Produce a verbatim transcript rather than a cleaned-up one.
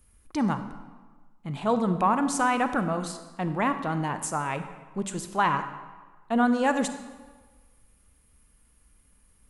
picked him up and held him bottom side uppermost and rapped on that side, which was flat, and on the other side.